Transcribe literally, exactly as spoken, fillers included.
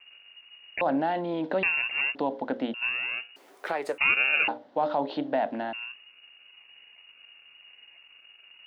ก่อนหน้านี้ก็ตัวปกติใครจะว่าเขาคิดแบบนั้น